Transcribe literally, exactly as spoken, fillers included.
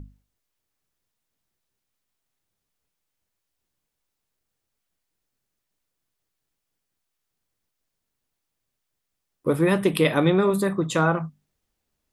Pues fíjate que a mí me gusta escuchar